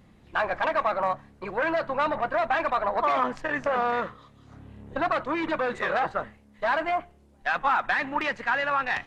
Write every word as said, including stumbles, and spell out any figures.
நாங்க கணக்க பார்க்கணும். நீ ஒழுங்கா தூங்காம பத்து ரூபா பேங்க பார்க்கணும். ஓகே சரி சார். என்னப்பா தூங்கிட்டே பதில் சொல்ற சார்? யாரது? ஏப்பா பேங்க் மூடியாச்சு, காலையில வாங்க.